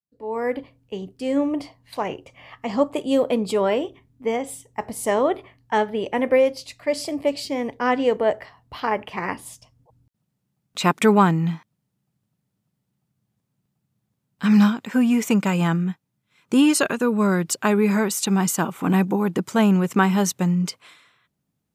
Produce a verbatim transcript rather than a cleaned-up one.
Board a doomed flight. I hope that you enjoy this episode of the Unabridged Christian Fiction Audiobook Podcast. Chapter one. I'm not who you think I am. These are the words I rehearse to myself when I board the plane with my husband.